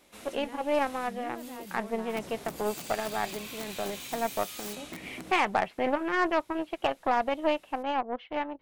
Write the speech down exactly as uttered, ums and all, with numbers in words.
এইভাবে আমার আর্জেন্টিনাকে সাপোর্ট করা বা আর্জেন্টিনার দলের খেলা পছন্দ। হ্যাঁ, বার্সেলোনা যখন সে ক্লাবের হয়ে খেলে অবশ্যই আমি